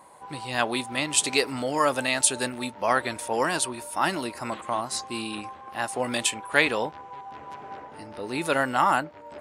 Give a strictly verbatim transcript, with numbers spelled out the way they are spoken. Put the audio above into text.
Yeah, we've managed to get more of an answer than we bargained for as we finally come across the aforementioned cradle. And believe it or not,